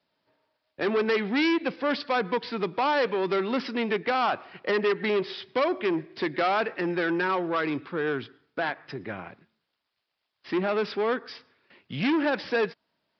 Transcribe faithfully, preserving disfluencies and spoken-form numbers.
And when they read the first five books of the Bible, they're listening to God, and they're being spoken to God, and they're now writing prayers back to God. See how this works? You have said